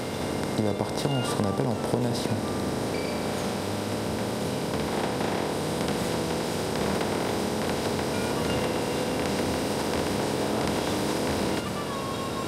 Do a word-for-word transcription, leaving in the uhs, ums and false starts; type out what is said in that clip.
il va partir en ce qu'on appelle en pronation.